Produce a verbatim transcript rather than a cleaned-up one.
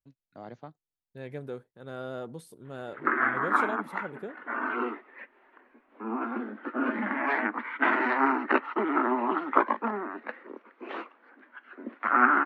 لو عارفها. هي جامده قوي. انا بص ما ما جربتش العبها بصراحه قبل كده.